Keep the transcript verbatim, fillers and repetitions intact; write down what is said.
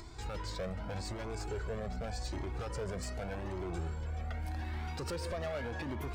Świadczę rysowanie swoich umiejętności i pracę ze wspaniałymi ludźmi. To coś wspaniałego, kiedy